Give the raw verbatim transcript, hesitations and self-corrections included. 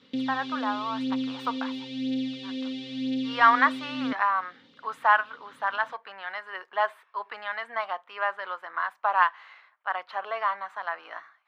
estar a tu lado hasta que eso pase. Y aún así, um, usar, usar las opiniones, de, las opiniones negativas de los demás para, para echarle ganas a la vida.